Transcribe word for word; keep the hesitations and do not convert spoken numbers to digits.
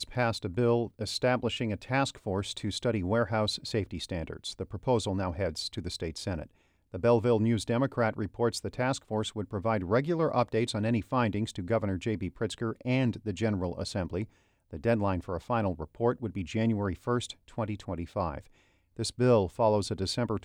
passed a bill establishing a task force to study warehouse safety standards. The proposal now heads to the state Senate. The Belleville News-Democrat reports the task force would provide regular updates on any findings to Governor J B Pritzker and the General Assembly. The deadline for a final report would be January first, twenty twenty-five. This bill follows a December